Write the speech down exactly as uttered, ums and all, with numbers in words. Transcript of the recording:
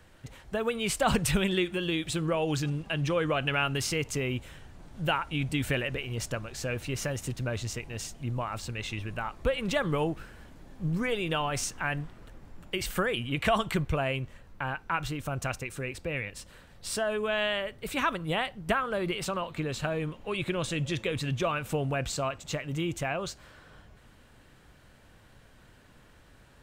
Then when you start doing loop-the-loops and rolls and, and joyriding around the city, that you do feel it a bit in your stomach. So if you're sensitive to motion sickness, you might have some issues with that. But in general, really nice, and it's free. You can't complain. Uh, absolutely fantastic free experience. So uh, if you haven't yet, download it. It's on Oculus Home, or you can also just go to the Giant Form website to check the details.